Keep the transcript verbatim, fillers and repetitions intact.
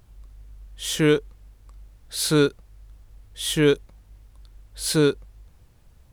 sh, s, sh, s